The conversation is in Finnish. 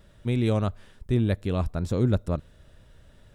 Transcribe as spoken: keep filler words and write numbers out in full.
miljoona tilille kilahtaa, niin se on yllättävän